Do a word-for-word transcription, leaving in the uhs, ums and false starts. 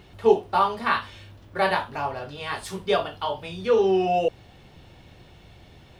ถูกต้องค่ะระดับเราแล้วเนี่ยชุดเดียวมันเอาไม่อยู่